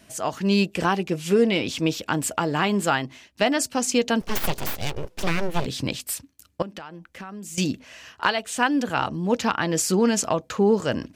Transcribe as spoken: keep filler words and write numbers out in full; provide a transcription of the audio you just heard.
Auch nie, gerade gewöhne ich mich ans Alleinsein. Wenn es passiert, dann passiert es eben. Planen will ich nichts. Und dann kam sie. Alexandra, Mutter eines Sohnes, Autorin.